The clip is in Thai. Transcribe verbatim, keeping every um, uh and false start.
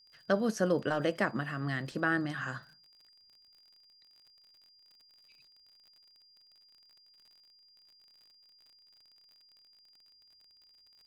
แล้วบทสรุปเราได้กลับมาทำงานที่บ้านไหมคะ